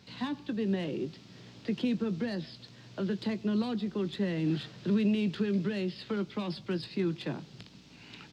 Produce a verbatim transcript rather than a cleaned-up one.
have to be made to keep abreast of the technological change that we need to embrace for a prosperous future.